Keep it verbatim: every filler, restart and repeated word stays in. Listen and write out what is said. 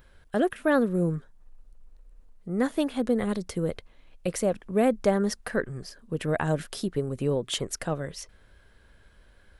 I looked around the room. Nothing had been added to it, except red damask curtains, which were out of keeping with the old chintz covers.